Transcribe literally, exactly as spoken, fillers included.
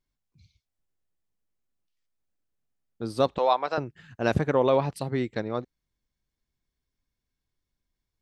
بالظبط. هو عامة انا فاكر والله واحد صاحبي كان يقعد